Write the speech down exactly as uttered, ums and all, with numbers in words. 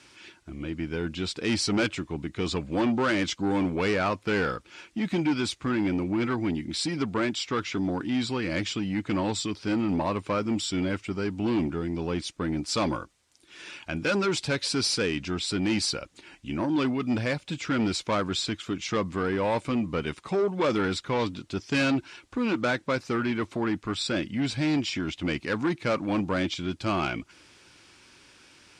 And maybe they're just asymmetrical because of one branch growing way out there. You can do this pruning in the winter when you can see the branch structure more easily. Actually, you can also thin and modify them soon after they bloom during the late spring and summer. And then there's Texas sage, or Ceniza. You normally wouldn't have to trim this five or six foot shrub very often, but if cold weather has caused it to thin, prune it back by thirty to forty percent. Use hand shears to make every cut one branch at a time.